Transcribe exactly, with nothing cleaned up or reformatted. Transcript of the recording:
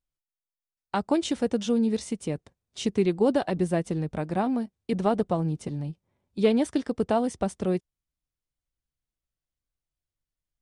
Окончив этот же университет, четыре года обязательной программы и два дополнительной, я несколько пыталась построить